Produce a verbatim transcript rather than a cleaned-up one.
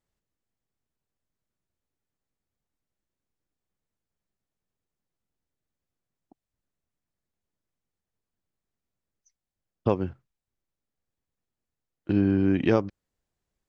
Tabii. Ee, ya